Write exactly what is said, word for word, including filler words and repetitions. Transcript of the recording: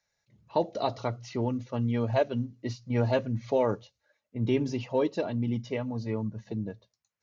Hauptattraktion von New Haven ist New Haven Fort, in dem sich heute ein Militärmuseum befindet.